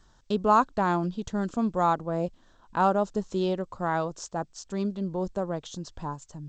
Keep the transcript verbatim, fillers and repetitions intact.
A block down he turned from Broadway, out of the theatre crowds that streamed in both directions past him.